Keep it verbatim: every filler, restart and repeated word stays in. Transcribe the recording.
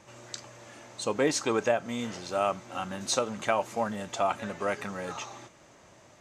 So basically what that means is um, I'm in Southern California talking to Breckenridge,